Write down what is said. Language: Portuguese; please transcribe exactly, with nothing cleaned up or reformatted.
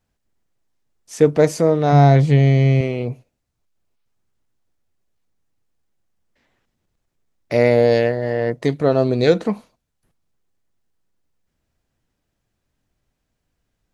Seu personagem é... tem pronome neutro?